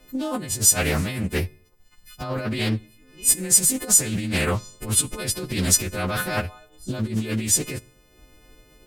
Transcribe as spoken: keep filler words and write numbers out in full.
No necesariamente. Ahora bien, si necesitas el dinero, por supuesto tienes que trabajar. La Biblia dice que